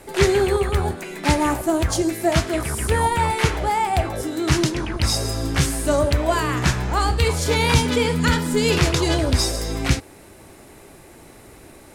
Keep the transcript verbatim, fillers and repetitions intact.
And I thought you felt the same way too. So why all these changes I'm seeing you?